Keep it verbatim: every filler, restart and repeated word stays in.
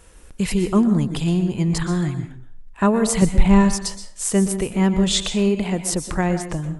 If he only came in time. Hours had passed since the ambuscade had surprised them.